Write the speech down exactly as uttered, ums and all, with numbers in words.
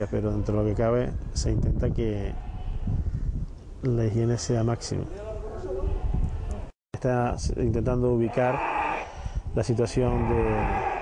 Pero dentro de lo que cabe se intenta que la higiene sea máxima. Está intentando ubicar la situación de